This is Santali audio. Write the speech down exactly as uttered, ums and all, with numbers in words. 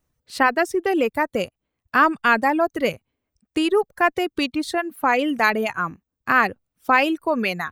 ᱥᱟᱫᱟᱥᱤᱫᱟᱹ ᱞᱮᱠᱟᱛᱮ, ᱟᱢ ᱟᱫᱟᱞᱚᱛ ᱨᱮ ᱛᱤᱨᱩᱵ ᱠᱟᱛᱮ ᱯᱤᱴᱤᱥᱚᱱ ᱯᱷᱟᱭᱤᱞ ᱫᱟᱲᱮᱭᱟᱜᱼᱟᱢ ᱟᱨ ᱯᱷᱟᱭᱤᱞ ᱠᱚ ᱢᱮᱱᱟ ᱾